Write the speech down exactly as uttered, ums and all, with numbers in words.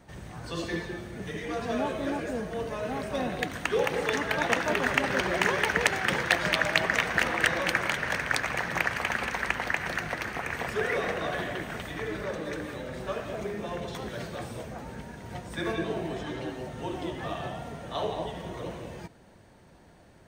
そしてエリマチャーのサポーターの皆さん、ようこそお越しください。それではエリマチャーのスターティングメンバーを紹介します。背番号ごじゅうご、ゴールキーパー青木